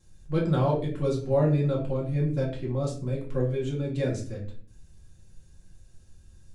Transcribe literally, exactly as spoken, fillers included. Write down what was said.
But now it was borne in upon him that he must make provision against it.